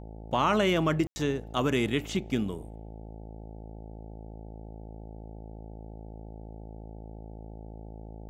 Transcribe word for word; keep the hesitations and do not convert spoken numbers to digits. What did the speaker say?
പാളയമടിച്ച് അവരെ രക്ഷിക്കുന്നു.